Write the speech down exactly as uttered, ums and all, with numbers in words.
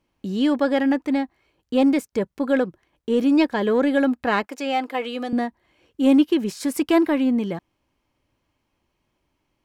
ഈ ഉപകരണത്തിന് എൻറെ സ്റ്റെപ്പുകളും എരിഞ്ഞ കലോറികളും ട്രാക്ക് ചെയ്യാൻ കഴിയുമെന്ന് എനിക്ക് വിശ്വസിക്കാൻ കഴിയുന്നില്ല.